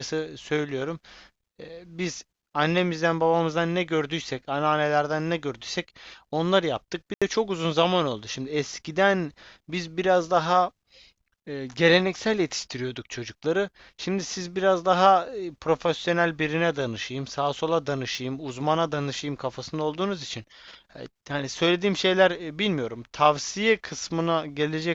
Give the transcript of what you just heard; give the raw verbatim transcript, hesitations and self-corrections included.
söylüyorum. E, biz annemizden babamızdan ne gördüysek, anneannelerden ne gördüysek onları yaptık. Bir de çok uzun zaman oldu. Şimdi eskiden biz biraz daha e, geleneksel yetiştiriyorduk çocukları. Şimdi siz biraz daha e, profesyonel birine danışayım, sağa sola danışayım, uzmana danışayım kafasında olduğunuz için. e, hani söylediğim şeyler e, bilmiyorum. Tavsiye kısmına gelecek